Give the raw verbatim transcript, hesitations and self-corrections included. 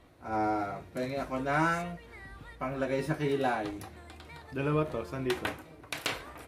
Uh, pengen ako ng panglagay sa kilay. Dalawa to, saan dito?